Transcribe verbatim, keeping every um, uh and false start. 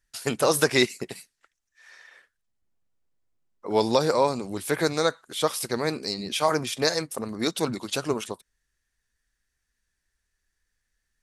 انت قصدك ايه؟ والله اه، والفكره ان انا شخص كمان يعني شعري مش ناعم، فلما بيطول بيكون شكله مش لطيف.